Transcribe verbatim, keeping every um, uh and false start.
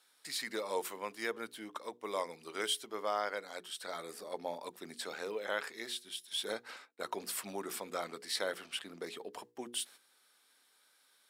erover, want die hebben natuurlijk ook belang om de rust te bewaren en uit te stralen dat het allemaal ook weer niet zo heel erg is. Dus, dus hè, daar komt het vermoeden vandaan dat die cijfers misschien een beetje opgepoetst